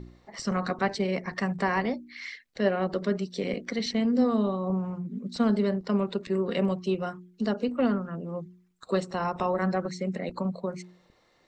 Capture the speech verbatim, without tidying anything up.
sono capace a cantare, però dopodiché crescendo mm, sono diventata molto più emotiva. Da piccola non avevo questa paura, andavo sempre ai concorsi.